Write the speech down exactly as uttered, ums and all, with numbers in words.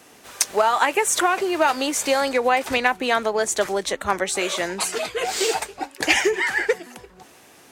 Well, I guess talking about me stealing your wife may not be on the list of legit conversations.